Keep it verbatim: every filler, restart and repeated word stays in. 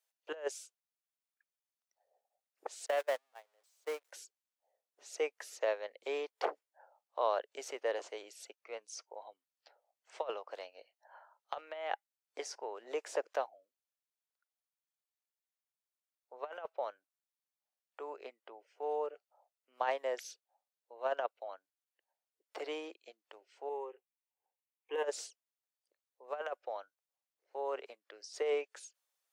plus seven minus six, six seven eight, और इसी तरह से इस सीक्वेंस को हम फॉलो करेंगे। अब मैं इसको लिख सकता हूँ one upon two into four minus one upon three into four plus one upon four into six